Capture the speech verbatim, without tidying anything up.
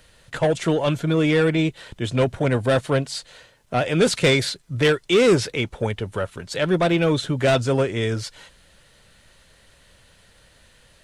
cultural unfamiliarity. There's no point of reference. Uh, in this case, there is a point of reference. Everybody knows who Godzilla is.